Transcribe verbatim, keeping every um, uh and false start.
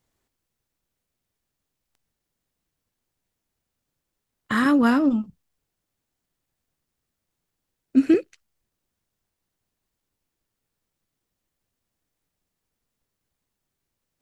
Ah, wow.